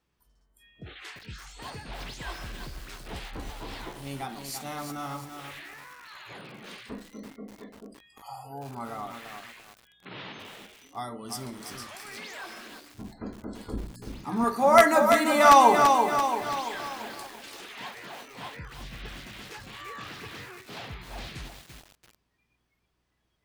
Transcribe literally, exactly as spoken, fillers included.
Ain't got no stamina. Oh my god. Alright, well, zoom this. I'm recording a video!